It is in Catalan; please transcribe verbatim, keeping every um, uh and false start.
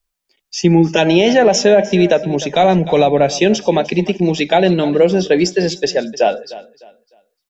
Simultanieja la seva activitat musical amb col·laboracions com a crític musical en nombroses revistes especialitzades.